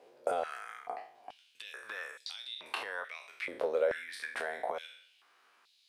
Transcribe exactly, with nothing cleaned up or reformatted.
uh, did this. I didn't care about the people that I used to drink with.